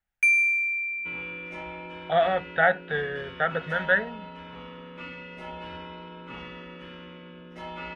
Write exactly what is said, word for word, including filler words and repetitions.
اه اه بتاعت بتاعت باتمان باين.